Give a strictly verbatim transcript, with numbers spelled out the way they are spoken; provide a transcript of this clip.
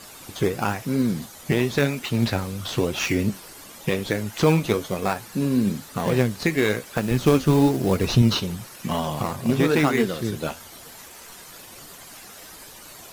最爱。嗯，人生平常所寻，人生终究所赖。嗯，啊，我想这个很能说出我的心情。哦、啊，我觉得这个是的。